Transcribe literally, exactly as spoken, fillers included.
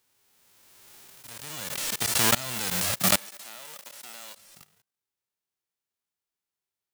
The village is surrounded by the town of Nelson.